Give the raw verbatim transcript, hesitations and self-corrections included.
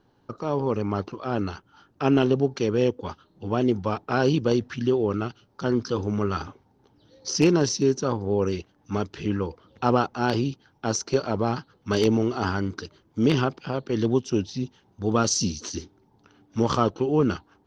Ka hore matlo ana a na le bokebekwa hobane baahi ba iphile ona ka ntle ho molao. Sena se etsa hore maphelo a baahi a ske a ba maemong a hantle, mme hape hape le botsotsi bo ba sitse. Mokgatlo ona